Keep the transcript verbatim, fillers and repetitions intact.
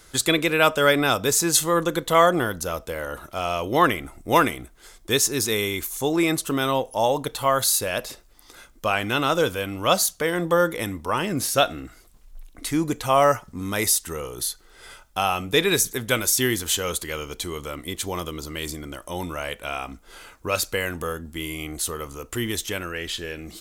Just going to get it out there right now. This is for the guitar nerds out there. Uh, warning, warning. This is a fully instrumental all guitar set by none other than Russ Barenberg and Brian Sutton, two guitar maestros. Um, they did a, they've done a series of shows together, the two of them. Each one of them is amazing in their own right. Um, Russ Barenberg being sort of the previous generation